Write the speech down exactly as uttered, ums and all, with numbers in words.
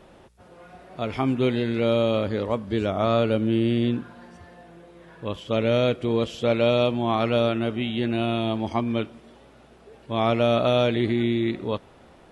الحمد لله رب العالمين، والصلاة والسلام على نبينا محمد وعلى آله وصحبه